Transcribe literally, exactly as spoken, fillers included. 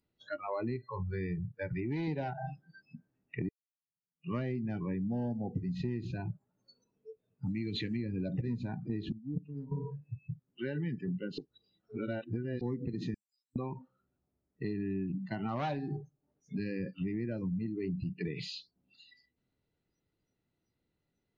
los carnavalescos de, de Rivera, que Reina, Rey Momo, Princesa, amigos y amigas de la prensa, es un gusto, realmente un placer. Hoy presentando el Carnaval de Rivera dos mil veintitrés.